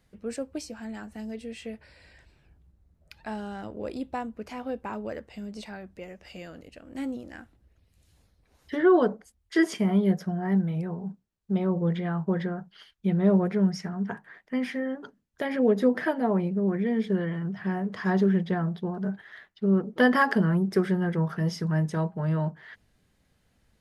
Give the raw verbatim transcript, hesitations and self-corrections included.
也不是说不喜欢两三个，就是呃，我一般不太会把我的朋友介绍给别的朋友那种。那你呢？其实我之前也从来没有没有过这样，或者也没有过这种想法，但是但是我就看到一个我认识的人，他他就是这样做的，就但他可能就是那种很喜欢交朋友，